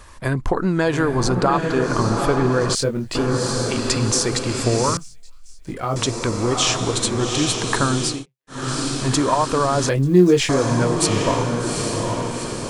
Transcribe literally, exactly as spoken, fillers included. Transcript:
An important measure was adopted on February seventeenth, eighteen sixty-four, the object of which was to reduce the currency and to authorize a new issue of notes and bonds.